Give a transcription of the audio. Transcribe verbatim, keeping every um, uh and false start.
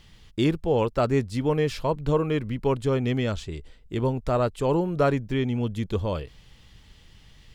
এরপর তাদের জীবনে সব ধরনের বিপর্যয় নেমে আসে এবং তারা চরম দারিদ্র্যে নিমজ্জিত হয়।